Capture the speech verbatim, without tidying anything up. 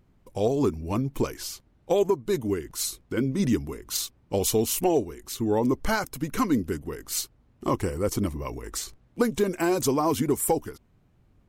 all in one place. All the big wigs, then medium wigs, also small wigs who are on the path to becoming big wigs. Okay, that's enough about wigs. LinkedIn Ads allows you to focus.